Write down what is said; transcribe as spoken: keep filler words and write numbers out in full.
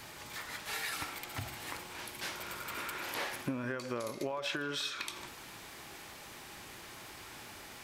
And I have the washers